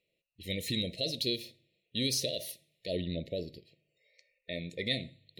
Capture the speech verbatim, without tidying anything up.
If you want to feel more positive, you yourself gotta be more positive. And again,